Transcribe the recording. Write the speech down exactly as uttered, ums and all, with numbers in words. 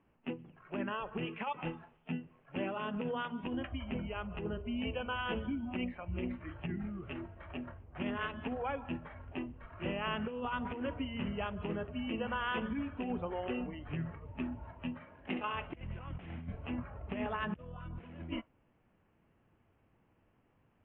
When I wake up, well, I know I'm gonna be, I'm gonna be the man who wakes up next to you. When I go out, yeah, I know I'm gonna be, I'm gonna be the man who goes along with you. If I get drunk, well, I know I'm gonna be